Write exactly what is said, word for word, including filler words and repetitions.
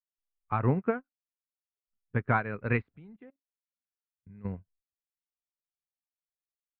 aruncă, pe care îl respinge? Nu.